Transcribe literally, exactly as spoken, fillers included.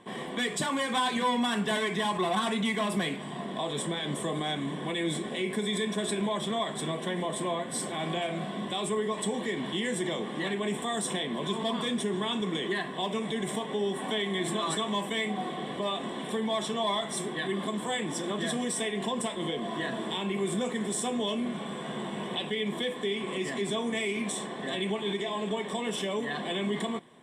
But tell me about your man, Derek Diablo. How did you guys meet? I just met him from um, when he was, because he, he's interested in martial arts, and I train martial arts, and um, that was where we got talking years ago, yeah. when, he, when he first came. I just oh, bumped wow. into him randomly. Yeah. I don't do the football thing, it's not, it's not my thing, but through martial arts, yeah. we become friends, and I've just yeah. always stayed in contact with him. Yeah. And he was looking for someone, at being fifty, his, yeah. his own age, yeah. and he wanted to get on a white collar show, yeah. and then we come